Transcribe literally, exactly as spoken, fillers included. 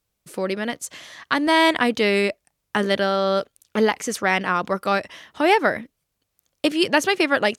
forty minutes. And then I do a little Alexis Ren ab workout. However, if you that's my favorite like